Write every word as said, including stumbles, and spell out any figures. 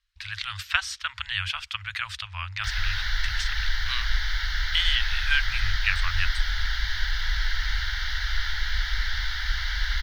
till ett rum. Festen på nyårsafton brukar ofta vara en ganska lugn tillställning. Mm. I, ur min erfarenhet.